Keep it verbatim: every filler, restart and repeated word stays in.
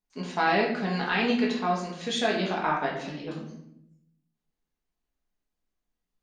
Im Fall können einige tausend Fischer ihre Arbeit verlieren.